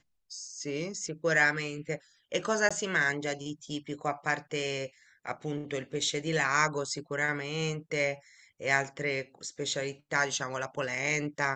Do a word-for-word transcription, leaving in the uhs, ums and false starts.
Sì, sicuramente. E cosa si mangia di tipico, a parte appunto il pesce di lago, sicuramente, e altre specialità, diciamo la polenta?